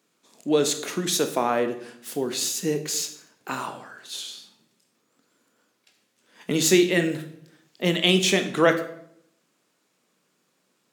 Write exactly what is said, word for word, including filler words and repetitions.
was crucified for six hours. And you see, in, in ancient Greek